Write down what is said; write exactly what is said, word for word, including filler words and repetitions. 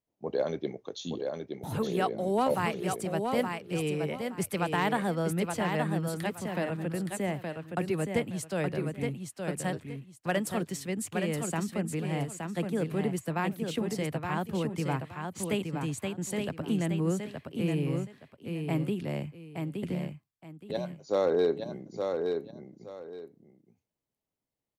moderne demokrati. Moderne demokrati. Prøv jeg overveje, hvis det var den, hvis det var den, hvis det var dig, der havde været med til at være manuskriptforfatter for den serie, og det var den historie, der var den historie fortalt. Hvordan tror du, det svenske samfund ville have reageret på det, hvis der var en fiktionsserie, der pegede på, at det var staten, det er staten selv, der på en eller anden måde er en del af en del af Ja, så øh, ja, så øh, så øh,